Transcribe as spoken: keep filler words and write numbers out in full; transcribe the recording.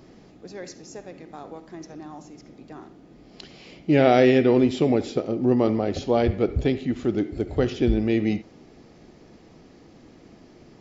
was very specific about what kinds of analyses could be done. Yeah, I had only so much room on my slide, but thank you for the, the question, and maybe